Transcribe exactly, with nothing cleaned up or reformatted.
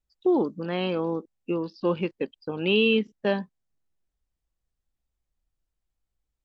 tudo, né? Eu, eu sou recepcionista.